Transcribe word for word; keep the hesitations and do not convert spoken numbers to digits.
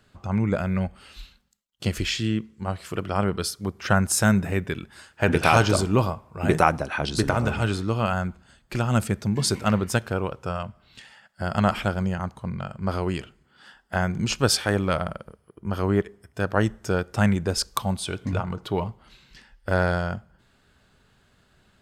تعملوه لأنه كان في شيء ما بعرف كيف بالعربي بس بترانسند هيدا هيدا الحاجز اللغة right? بيتعدى الحاجز بيتعدى الحاجز اللغة and كل العالم فيها تنبسط. أنا بتذكر وقتها أنا أحلى غنية عندكم مغاوير and مش بس حيلا مغاوير تابعيت تايني ديسك كونسرت اللي عملتوها.